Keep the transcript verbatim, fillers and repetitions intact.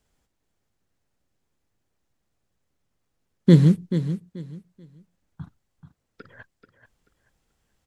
Hı hı, hı hı, hı hı, hı hı.